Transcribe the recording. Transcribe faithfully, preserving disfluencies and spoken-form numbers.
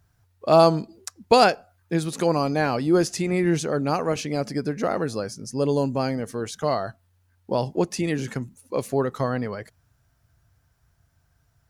Um, but here's what's going on now. U S teenagers are not rushing out to get their driver's license, let alone buying their first car. Well, what teenagers can afford a car anyway?